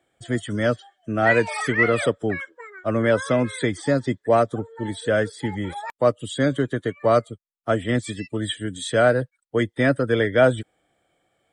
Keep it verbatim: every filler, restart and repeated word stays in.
investimentos na área de segurança pública. A nomeação de seiscentos e quatro policiais civis, quatrocentos e oitenta e quatro agentes de polícia judiciária, oitenta delegados de